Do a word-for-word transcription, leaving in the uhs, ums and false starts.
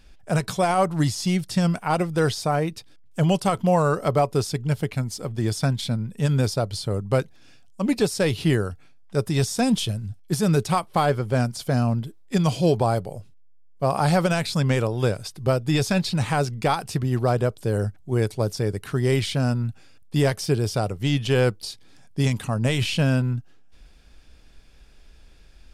and a cloud received him out of their sight. And we'll talk more about the significance of the ascension in this episode. But let me just say here that the ascension is in the top five events found in the whole Bible. Well, I haven't actually made a list, but the ascension has got to be right up there with, let's say, the creation, the Exodus out of Egypt, the incarnation.